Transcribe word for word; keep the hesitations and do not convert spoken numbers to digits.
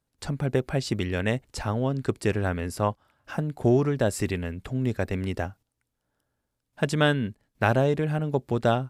천팔백팔십일 년에 장원급제를 하면서 한 고을을 다스리는 통리가 됩니다. 하지만 나라 일을 하는 것보다